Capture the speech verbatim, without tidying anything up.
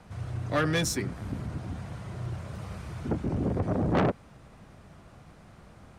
are missing.